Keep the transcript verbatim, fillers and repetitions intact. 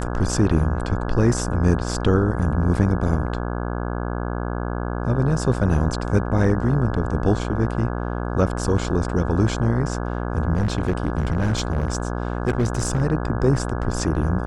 proceeding took place amid stir and moving about. Avanesov announced that by agreement of the Bolsheviki, left socialist revolutionaries, and Mensheviki internationalists, it was decided to base the Presidium